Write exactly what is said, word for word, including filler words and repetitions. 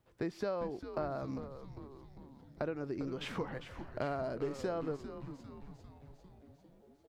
They sell, um, I don't know the English for it. Uh, they sell the